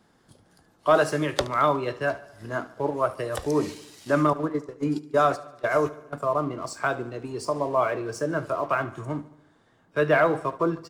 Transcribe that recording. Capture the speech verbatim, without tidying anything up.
قال سمعت معاوية بن قرة يقول لما ولد لي ياس دعوت نفرا من أصحاب النبي صلى الله عليه وسلم فأطعمتهم، فدعوا فقلت